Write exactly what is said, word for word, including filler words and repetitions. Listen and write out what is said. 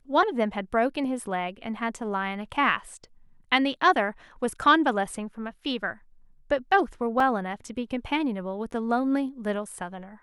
One of them had broken his leg and had to lie in a cast, and the other was convalescing from a fever, but both were well enough to be companionable with the lonely little Southerner.